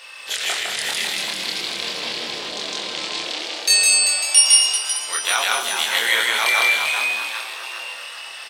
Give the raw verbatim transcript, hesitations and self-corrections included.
We're down in the area.